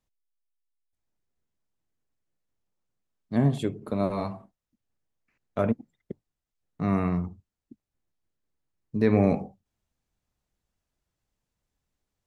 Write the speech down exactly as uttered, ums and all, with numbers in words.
何しよっかな。あれ、うん。でも、